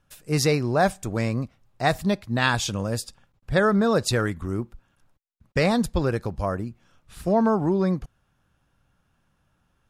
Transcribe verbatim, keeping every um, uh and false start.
is a left-wing, ethnic nationalist, paramilitary group, banned political party, former ruling